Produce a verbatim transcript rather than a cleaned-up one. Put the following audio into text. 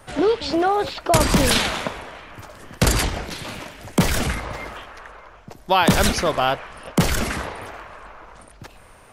Luke's no scoping. Why? I'm so bad.